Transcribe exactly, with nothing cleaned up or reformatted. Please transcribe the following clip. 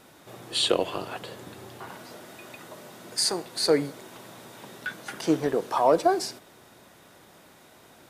So hot. So, so you came here to apologize?